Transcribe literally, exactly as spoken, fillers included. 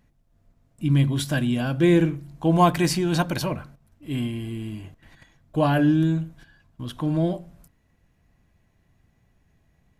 y me gustaría ver cómo ha crecido esa persona. Eh, cuál, pues, cómo,